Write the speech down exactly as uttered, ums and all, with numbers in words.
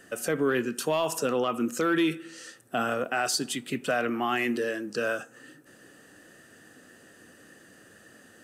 February the twelfth at eleven thirty. Uh, ask that you keep that in mind, and uh,